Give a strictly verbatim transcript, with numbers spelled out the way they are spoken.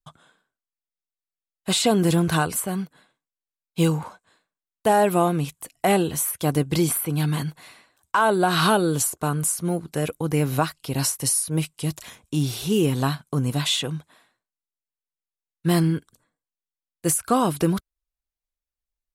Jag kände runt halsen. Jo, där var mitt älskade Brisingamen. Alla halsbandsmoder och det vackraste smycket i hela universum. Men det skavde mot